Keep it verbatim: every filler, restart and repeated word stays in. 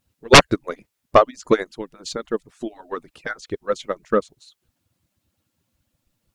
Reluctantly, Bobby's glance went to the center of the floor where the casket rested on trestles.